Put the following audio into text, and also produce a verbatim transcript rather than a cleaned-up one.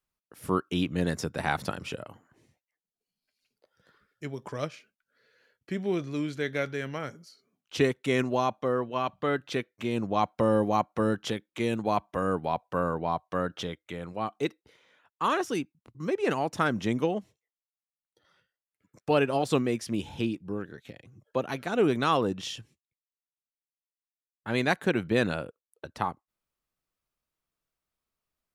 for eight minutes at the halftime show. It would crush. People would lose their goddamn minds. Chicken Whopper, Whopper, chicken Whopper, Whopper, chicken Whopper, Whopper, Whopper, chicken Whopper. It honestly, maybe an all-time jingle, but it also makes me hate Burger King. But I got to acknowledge, I mean, that could have been a, a top